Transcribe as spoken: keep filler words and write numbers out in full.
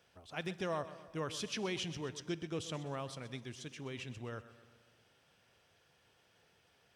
else. I think there are there are situations where it's good to go somewhere else, and I think there's situations where